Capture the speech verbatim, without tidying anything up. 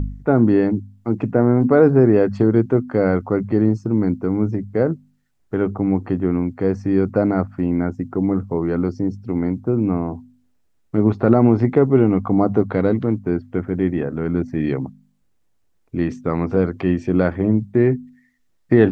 También, aunque también me parecería chévere tocar cualquier instrumento musical, pero como que yo nunca he sido tan afín así como el hobby a los instrumentos, no. Me gusta la música, pero no como a tocar algo, entonces preferiría lo de los idiomas. Listo, vamos a ver qué dice la gente. Sí, el